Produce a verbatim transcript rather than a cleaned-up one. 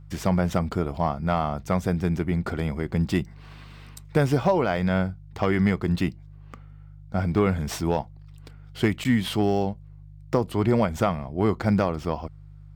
只上班上课的话，那张善政这边可能也会跟进。但是后来呢，桃园没有跟进，那很多人很失望。所以据说到昨天晚上啊，我有看到的时候，